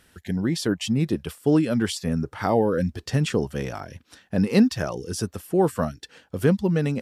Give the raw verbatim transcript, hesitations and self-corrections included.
and research needed to fully understand the power and potential of A I, and Intel is at the forefront of implementing